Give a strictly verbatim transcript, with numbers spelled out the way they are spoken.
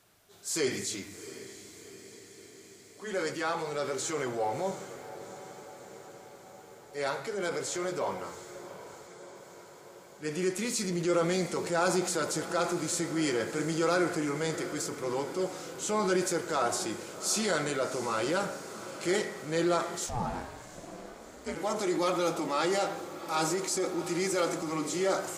sedici. Qui la vediamo nella versione uomo e anche nella versione donna. Le direttrici di miglioramento che ASICS ha cercato di seguire per migliorare ulteriormente questo prodotto sono da ricercarsi sia nella tomaia che nella suola. Per quanto riguarda la tomaia, ASICS utilizza la tecnologia